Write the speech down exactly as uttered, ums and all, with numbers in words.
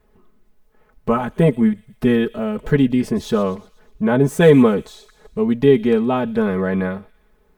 But I think we did a pretty decent show. I didn't say much, but we did get a lot done right now.